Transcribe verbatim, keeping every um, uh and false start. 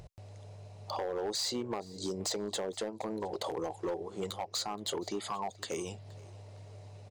何老師問現正在將軍澳桃樂路勸學生早啲返屋企